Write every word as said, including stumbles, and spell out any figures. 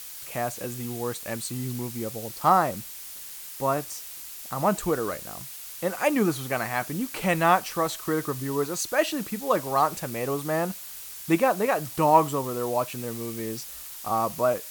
cast as the worst M C U movie of all time. But I'm on Twitter right now, and I knew this was going to happen. You cannot trust critic reviewers, especially people like Rotten Tomatoes, man. They got they got dogs over there watching their movies. Uh, but